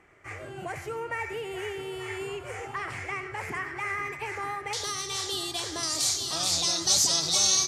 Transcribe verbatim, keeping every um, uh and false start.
خوش اومدی اهلا و سهلا امام من امیر من اهلا و سهلا